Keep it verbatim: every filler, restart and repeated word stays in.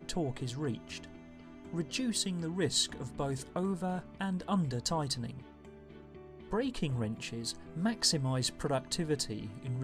torque is reached, reducing the risk of both over and under tightening. Braking wrenches maximise productivity in